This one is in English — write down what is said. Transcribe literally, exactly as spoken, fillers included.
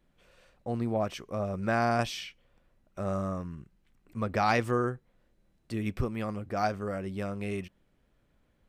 only watch uh, MASH, um, MacGyver. Dude, he put me on MacGyver at a young age.